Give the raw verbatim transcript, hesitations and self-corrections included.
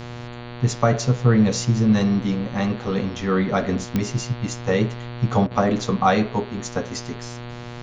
Despite suffering a season-ending ankle injury against Mississippi State, he compiled some eye-popping statistics.